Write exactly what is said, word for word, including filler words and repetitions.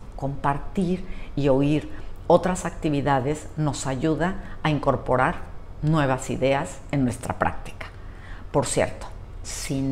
Compartir y oír otras actividades nos ayuda a incorporar nuevas ideas en nuestra práctica. Por cierto, si